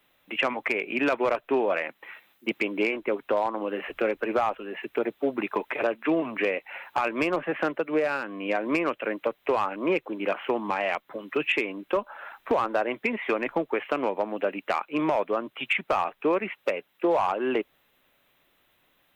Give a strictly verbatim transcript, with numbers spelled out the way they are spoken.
diciamo che il lavoratore dipendente, autonomo del settore privato, del settore pubblico, che raggiunge almeno sessantadue anni, almeno trentotto anni, e quindi la somma è appunto cento, può andare in pensione con questa nuova modalità in modo anticipato rispetto alle